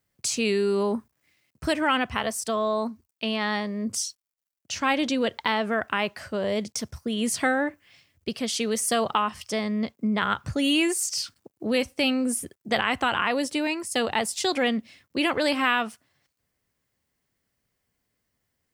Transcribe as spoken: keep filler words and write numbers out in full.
to put her on a pedestal and try to do whatever I could to please her, because she was so often not pleased with things that I thought I was doing. So as children, we don't really have